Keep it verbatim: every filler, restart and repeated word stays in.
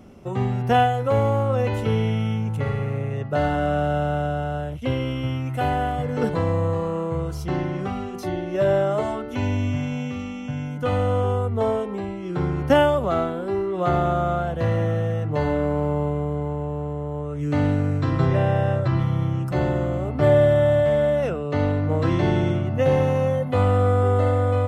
歌声聞けば光る星打ち合う共に歌わん我も夕闇込め思い出の